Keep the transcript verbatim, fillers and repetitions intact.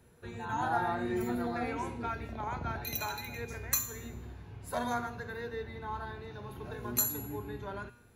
ओम काली महाकाली काली के परमेश्वरी सर्वानंद करे देवी नारायणी नमस्तुते माता चित्तपूर्णी ज्वाला